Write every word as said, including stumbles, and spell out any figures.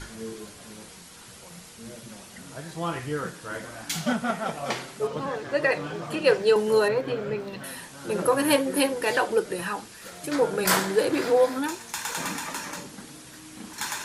I just want to hear it, Greg. Với cái, cái kiểu nhiều người ấy thì mình mình có cái thêm thêm cái động lực để học, chứ một mình dễ bị buông lắm.